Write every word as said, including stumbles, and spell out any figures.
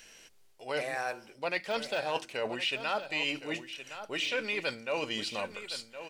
When, and when it comes to healthcare, we should not be. We, we, should not we shouldn't be, even know these numbers. Know